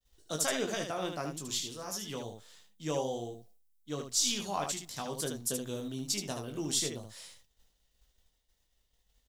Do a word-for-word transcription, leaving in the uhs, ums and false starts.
呃，蔡英文开始担任党主席的时候，他是有有有计划去调整整个民进党的路线哦。